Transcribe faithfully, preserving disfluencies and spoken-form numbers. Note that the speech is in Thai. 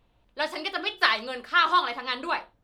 แล้วฉันก็จะไม่จ่ายเงินค่าห้องอะไรทั้งนั้นด้วย